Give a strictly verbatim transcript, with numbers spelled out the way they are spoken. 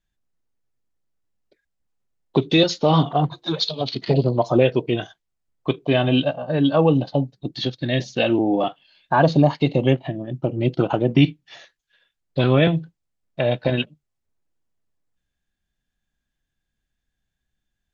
كنت يا اسطى انا كنت بشتغل في كتابه المقالات وكده. كنت يعني ال- الاول دخلت كنت شفت ناس قالوا عارف اللي هي حكايه الربح من الانترنت والحاجات دي. المهم، آه، كان ال-